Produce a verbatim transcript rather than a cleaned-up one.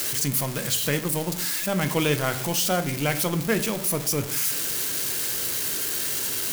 Richting van de S P bijvoorbeeld. Ja, mijn collega Costa, die lijkt wel een beetje op wat... Uh,